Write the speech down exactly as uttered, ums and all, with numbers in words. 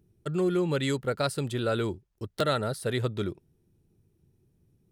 కర్నూలు మరియు ప్రకాశం జిల్లాలు ఉత్తరాన సరిహద్దులు.